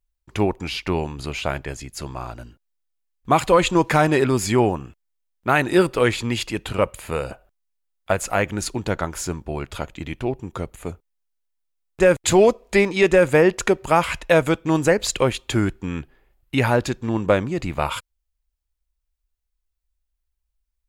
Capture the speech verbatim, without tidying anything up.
Totensturm, so scheint er sie zu mahnen. Macht euch nur keine Illusion. Nein, irrt euch nicht, ihr Tröpfe. Als eigenes Untergangssymbol tragt ihr die Totenköpfe. Der Tod, den ihr der Welt gebracht, er wird nun selbst euch töten. Ihr haltet nun bei mir die Wacht.